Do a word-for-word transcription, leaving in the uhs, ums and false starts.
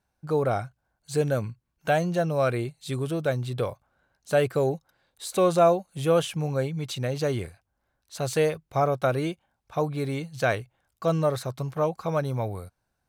गौड़ा (जोनोम दाइन जानुवारि जिगुजौ दाइनजिद'), जायखौ स्टजआव यश मुङै मिथिनाय जायो, सासे भारतारि फावगिरि जाय कन्नड़ सावथुनफ्राव खामानि मावो।